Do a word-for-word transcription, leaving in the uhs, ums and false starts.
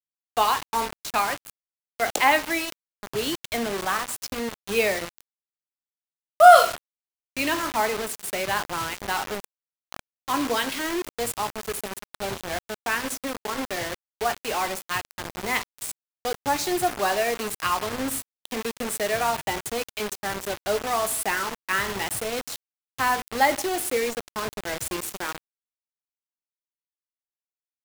spot on the charts for every week in the last two years. Whew! Do you know how hard it was to say that line? That was, on one hand, this offers a sense of closure for fans who wonder what the artist had coming next. But questions of whether these albums can be considered authentic in terms of overall sound and message have led to a series of controversies surrounding